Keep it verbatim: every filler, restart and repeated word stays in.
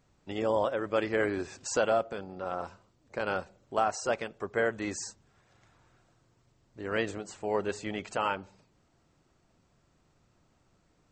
Neil, everybody here who's set up and uh, kind of last second prepared these, the arrangements for this unique time.